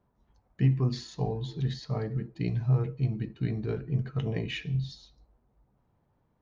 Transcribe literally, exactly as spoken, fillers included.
People's souls reside within her in between their incarnations.